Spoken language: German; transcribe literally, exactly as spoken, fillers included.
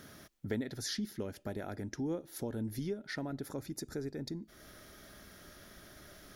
Wenn etwas schiefläuft bei der Agentur, fordern wir, charmante Frau Vizepräsidentin,